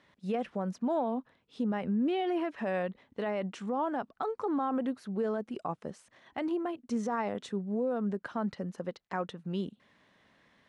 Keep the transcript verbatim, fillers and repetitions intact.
Yet once more he might merely have heard that I had drawn up Uncle Marmaduke's will at the office, and he might desire to worm the contents of it out of me.